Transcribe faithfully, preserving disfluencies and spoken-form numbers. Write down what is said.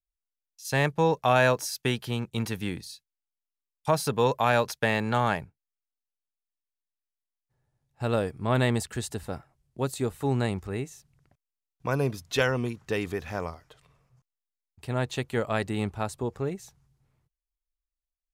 Sample I E L T S speaking interviews. Possible I E L T S Band nine. Hello, my name is Christopher. What's your full name, please? My name is Jeremy David Hellard. Can I check your I D and passport, please?